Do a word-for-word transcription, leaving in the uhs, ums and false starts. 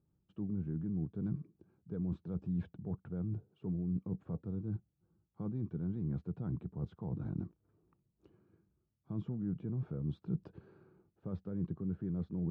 stod med ryggen mot henne, demonstrativt bortvänd som hon uppfattade det, hade inte den ringaste tanke på att skada henne. Han såg ut genom fönstret, fast där inte kunde finnas något